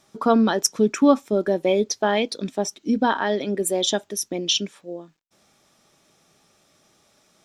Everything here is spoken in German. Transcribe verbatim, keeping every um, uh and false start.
kommen als Kulturfolger weltweit und fast überall in Gesellschaft des Menschen vor.